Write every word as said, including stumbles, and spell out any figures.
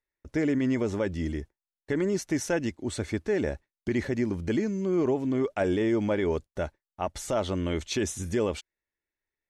Телями не возводили. Каменистый садик у Софителя переходил в длинную ровную аллею Мариотта, обсаженную в честь сделавшей